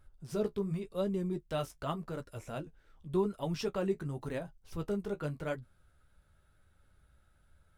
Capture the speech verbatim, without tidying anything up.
जर तुम्ही अनियमित तास काम करत असाल, दोन अंशकालिक नोकऱ्या, स्वतंत्र कंत्राट